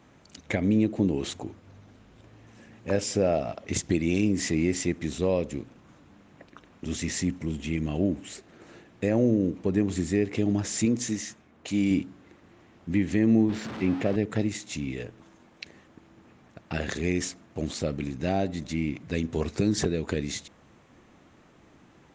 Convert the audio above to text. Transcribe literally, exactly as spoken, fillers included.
caminha conosco. Essa experiência e esse episódio dos discípulos de Emaús é um, podemos dizer que é uma síntese que vivemos em cada Eucaristia. A responsabilidade de, da importância da Eucaristia.